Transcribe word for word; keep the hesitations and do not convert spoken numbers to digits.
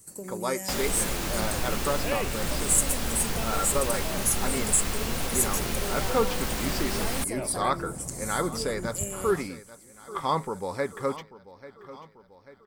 polite statement uh, at a press conference. Uh, but like, I mean, you know, I've coached a few seasons of youth soccer, and I would say that's pretty comparable head coaching.